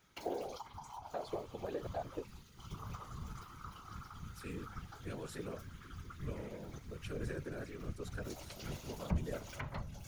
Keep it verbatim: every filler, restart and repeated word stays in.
casual como elegante. Sí, digamos, sí, lo, lo, lo chévere sería tener así unos dos carritos, como familiar.